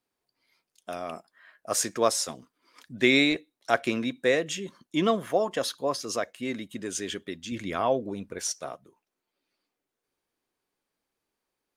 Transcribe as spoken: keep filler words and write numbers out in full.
a, a situação. Dê a quem lhe pede e não volte as costas àquele que deseja pedir-lhe algo emprestado.